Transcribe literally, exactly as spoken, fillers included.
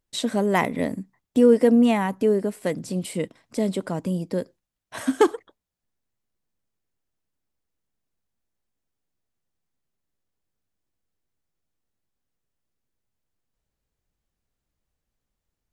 适合懒人，丢一个面啊，丢一个粉进去，这样就搞定一顿。